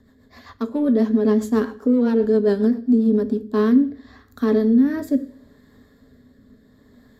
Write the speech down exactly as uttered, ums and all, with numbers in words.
Aku udah merasa keluarga banget di Himatipan karena